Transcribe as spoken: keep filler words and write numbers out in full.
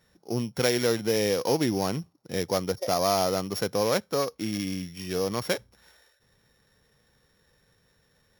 un trailer de Obi-Wan eh, cuando estaba dándose todo esto y yo no sé.